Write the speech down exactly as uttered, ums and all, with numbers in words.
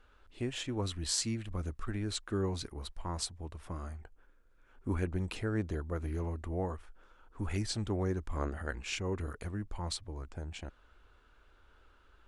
Here she was received by the prettiest girls it was possible to find, who had been carried there by the yellow dwarf, who hastened to wait upon her and showed her every possible attention.